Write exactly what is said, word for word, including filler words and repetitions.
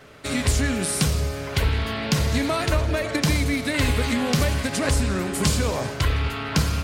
You choose. You might not make the D V D, but you will make the dressing room for sure.